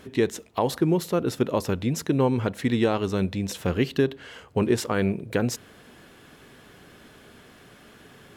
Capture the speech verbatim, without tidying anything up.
Wird jetzt ausgemustert, es wird außer Dienst genommen, hat viele Jahre seinen Dienst verrichtet und ist ein ganz